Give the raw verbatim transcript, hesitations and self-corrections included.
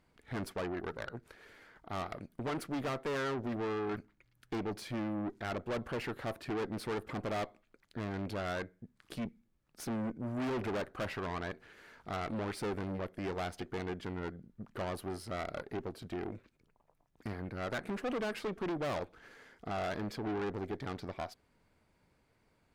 hence why we were there. Uh, once we got there, we were able to add a blood pressure cuff to it and sort of pump it up and uh, keep some real direct pressure on it, uh, more so than what the elastic bandage and the gauze was uh, able to do. And uh, that controlled it actually pretty well uh, until we were able to get down to the hospital.